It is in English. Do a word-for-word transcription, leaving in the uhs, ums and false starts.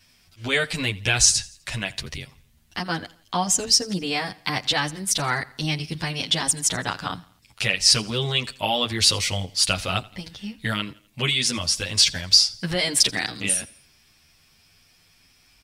Where can they best connect with you? I'm on all social media at Jasmine Star, and you can find me at jasmine star dot com. Okay, so we'll link all of your social stuff up. Thank you. You're on, what do you use the most? The Instagrams? The Instagrams. Yeah.